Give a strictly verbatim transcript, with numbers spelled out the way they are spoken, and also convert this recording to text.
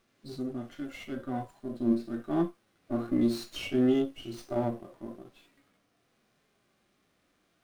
Zobaczywszy go wchodzącego, ochmistrzyni przestała pakować.